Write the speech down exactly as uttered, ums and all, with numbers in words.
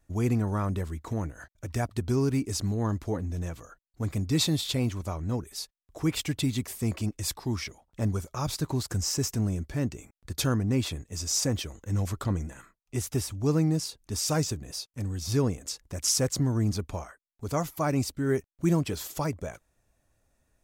waiting around every corner, adaptability is more important than ever. When conditions change without notice, quick strategic thinking is crucial. And with obstacles consistently impending, determination is essential in overcoming them. It's this willingness, decisiveness, and resilience that sets Marines apart. With our fighting spirit, we don't just fight back.